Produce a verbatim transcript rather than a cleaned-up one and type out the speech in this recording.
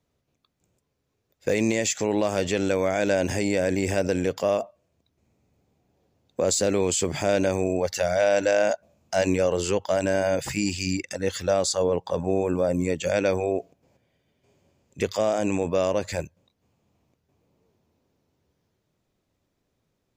فإني أشكر الله جل وعلا أن هيأ لي هذا اللقاء، وأسأله سبحانه وتعالى أن يرزقنا فيه الإخلاص والقبول، وأن يجعله لقاء مباركا.